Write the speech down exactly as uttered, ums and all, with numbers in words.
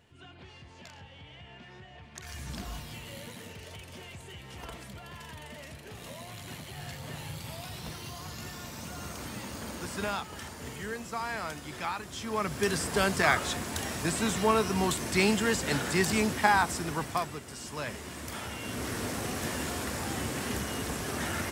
Listen up. If you're in Zion, you gotta chew on a bit of stunt action. This is one of the most dangerous and dizzying paths in the Republic to slay.